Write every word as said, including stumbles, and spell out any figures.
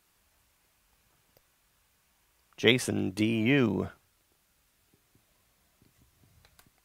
Jason D U.